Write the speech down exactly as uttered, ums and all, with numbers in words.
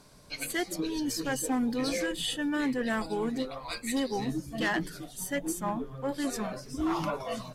sept mille soixante-douze chemin de la Raude, zéro quatre, sept cents, Oraison